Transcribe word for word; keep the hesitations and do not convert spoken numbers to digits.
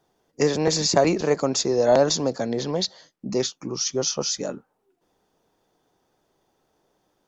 És necessari reconsiderar els mecanismes d'exclusió social.